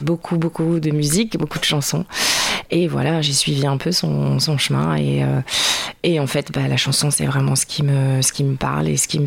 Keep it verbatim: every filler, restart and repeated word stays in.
beaucoup, beaucoup de musique, beaucoup de chansons. Et voilà, j'ai suivi un peu son, son chemin. Et, euh, et en fait, bah, la chanson, c'est vraiment ce qui me, ce qui me parle et ce qui me